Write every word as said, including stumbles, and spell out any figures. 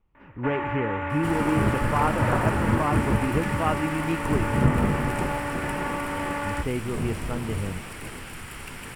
right here. He will be the Father, the Heavenly Father will be his Father uniquely. And the Savior will be a son to him.